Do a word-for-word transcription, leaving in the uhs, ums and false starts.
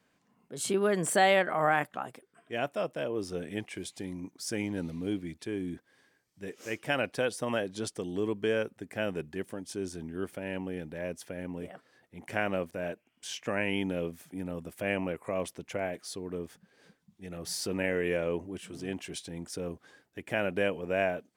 But she wouldn't say it or act like it. Yeah, I thought that was an interesting scene in the movie, too. They, they kind of touched on that just a little bit, the kind of the differences in your family and Dad's family, yeah. and kind of that strain of, you know, the family across the tracks sort of, you know, scenario, which was interesting. So they kind of dealt with that.